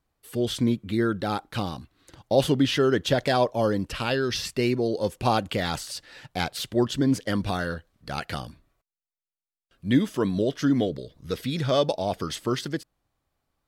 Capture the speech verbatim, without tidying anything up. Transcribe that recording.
full sneak gear dot com. Also be sure to check out our entire stable of podcasts at sportsmans empire dot com. New from Moultrie Mobile, the Feed Hub offers first of its